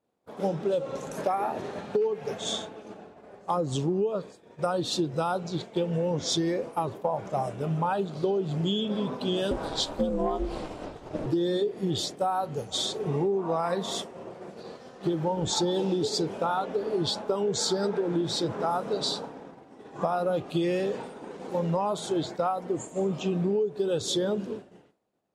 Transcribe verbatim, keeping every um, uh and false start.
completar todas as ruas das cidades que vão ser asfaltadas. Mais dois mil e quinhentos quilômetros de estradas rurais que vão ser licitadas, estão sendo licitadas para que o nosso estado continue crescendo